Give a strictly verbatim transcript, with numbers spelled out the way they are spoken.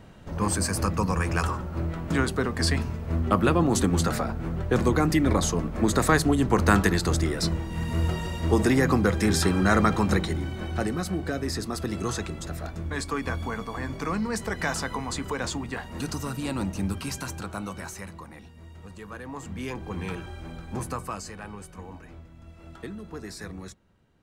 Entonces está todo arreglado. Yo espero que sí. Hablábamos de Mustafa. Erdogan tiene razón. Mustafa es muy importante en estos días. Podría convertirse en un arma contra Kerim. Además, Muqaddes es más peligrosa que Mustafa. Estoy de acuerdo. Entró en nuestra casa como si fuera suya. Yo todavía no entiendo qué estás tratando de hacer con él. Nos llevaremos bien con él. Mustafa será nuestro hombre. Él no puede ser nuestro...